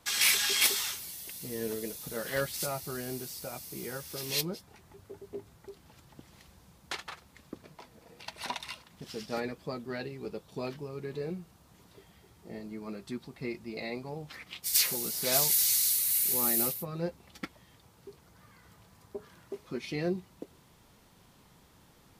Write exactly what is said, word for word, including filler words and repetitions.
And we're going to put our air stopper in to stop the air for a moment. Get the Dynaplug ready with a plug loaded in. And you want to duplicate the angle, pull this out, line up on it, push in,